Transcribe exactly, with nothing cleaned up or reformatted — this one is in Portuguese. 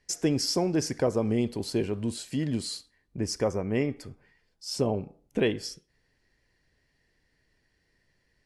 extensão desse casamento, ou seja, dos filhos desse casamento, são três.